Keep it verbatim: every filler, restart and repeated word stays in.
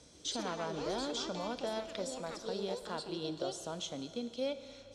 شنوندگان، شما در قسمت‌های قبلی این داستان شنیدین که